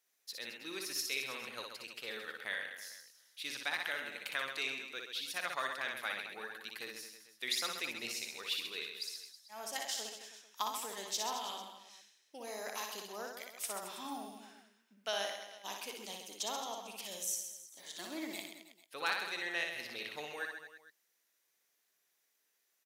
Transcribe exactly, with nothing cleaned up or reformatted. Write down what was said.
and Louis has stayed home to help take care of her parents. She has a background in accounting, but she's had a hard time finding work because there's something missing where she lives. I was actually offered a job where I could work from home, but I couldn't take the job because there's no internet. The lack of internet has made homework